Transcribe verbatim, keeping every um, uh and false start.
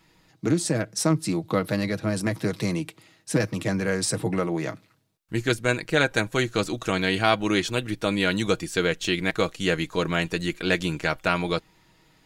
Brüsszel szankciókkal fenyeget, ha ez megtörténik. Svetnik Endre összefoglalója. Miközben keleten folyik az ukrajnai háború, és Nagy-Britannia a Nyugati Szövetségnek, a kijevi kormányt egyik leginkább támogat